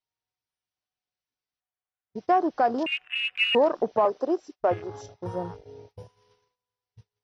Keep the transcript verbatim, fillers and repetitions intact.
Виталий Калинин, мотор упал, тридцать погибших уже.